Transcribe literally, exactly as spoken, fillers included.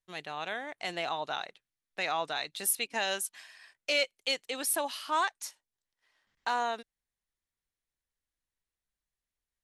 my daughter, and they all died. They all died just because it it it was so hot. Um,